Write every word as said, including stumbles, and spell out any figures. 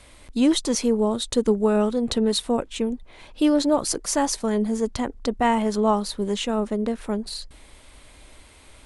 Used as he was to the world and to misfortune, he was not successful in his attempt to bear his loss with a show of indifference.